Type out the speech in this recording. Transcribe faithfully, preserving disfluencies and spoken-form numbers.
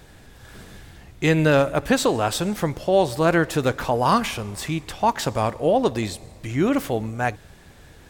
In the epistle lesson from Paul's letter to the Colossians, he talks about all of these beautiful, magnificent